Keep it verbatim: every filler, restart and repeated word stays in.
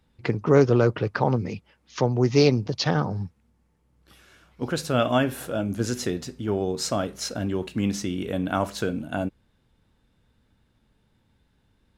can grow the local economy from within the town. Well, Christopher, I've um, visited your site and your community in Alverton, and